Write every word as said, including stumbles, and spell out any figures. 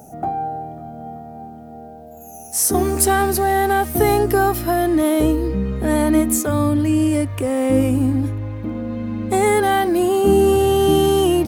Sometimes when I think of her name, then it's only a game, and I need